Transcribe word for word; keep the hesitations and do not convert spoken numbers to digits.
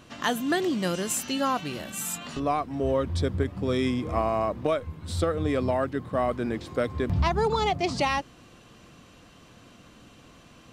as many notice the obvious. A lot more typically, uh, but certainly a larger crowd than expected. Everyone at this jazz